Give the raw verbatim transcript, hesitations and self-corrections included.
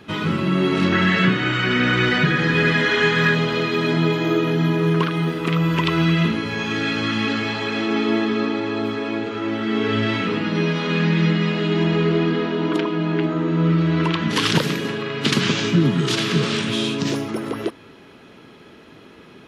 Sugar Crush.